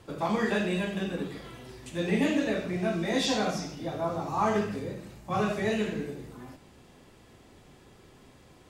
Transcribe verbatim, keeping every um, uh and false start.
இப்போ தமிழில் நிகண்டுன்னு இருக்கு. இந்த நிகண்டில் எப்படின்னா மேஷராசிக்கு அதாவது ஆடுக்கு பல பேர்கள் இருக்குது.